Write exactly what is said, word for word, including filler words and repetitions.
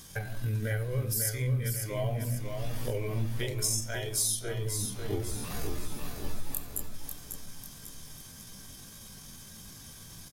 Never seen a long Olympic-sized swimming pool.